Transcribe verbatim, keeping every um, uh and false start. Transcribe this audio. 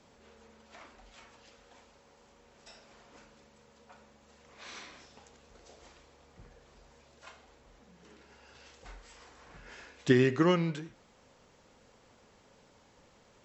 Die Grund